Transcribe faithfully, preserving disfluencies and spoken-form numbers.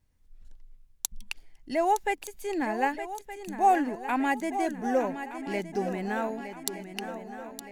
Le woƒe titina la, bɔlu amadede blɔ le dome na wo.